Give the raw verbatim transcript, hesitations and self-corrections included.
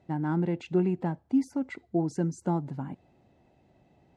namreč do leta tisoč osemsto dvajset.